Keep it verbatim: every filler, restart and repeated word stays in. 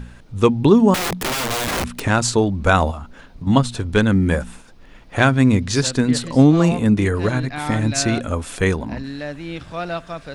The blue-eyed of Castle Bala must have been a myth, having existence only in the erratic fancy of Phelim.